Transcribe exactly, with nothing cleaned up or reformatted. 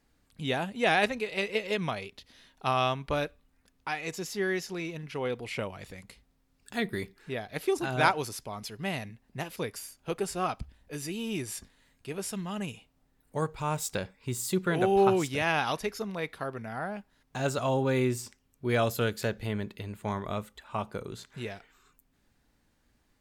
Yeah, yeah, I think it it, it might. Um, but I, it's a seriously enjoyable show, I think. I agree. Yeah, it feels like uh, that was a sponsor. Man, Netflix, hook us up. Aziz, give us some money. Or pasta. He's super into oh, pasta. Oh, yeah. I'll take some, like, carbonara. As always, we also accept payment in form of tacos. Yeah.